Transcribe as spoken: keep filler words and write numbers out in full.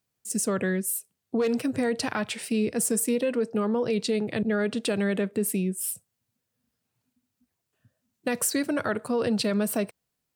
disorders when compared to atrophy associated with normal aging and neurodegenerative disease. Next, we have an article in JAMA Psych